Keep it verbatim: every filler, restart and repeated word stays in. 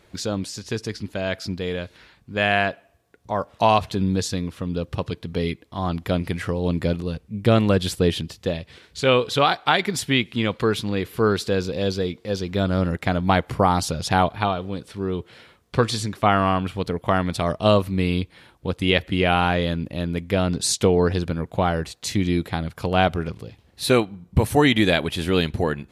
some statistics and facts and data that are often missing from the public debate on gun control and gun le- gun legislation today. So, so I, I can speak, you know, personally first as as a as a gun owner, kind of my process, how how I went through purchasing firearms, what the requirements are of me, what the F B I and and the gun store has been required to do, kind of collaboratively. So, before you do that, which is really important,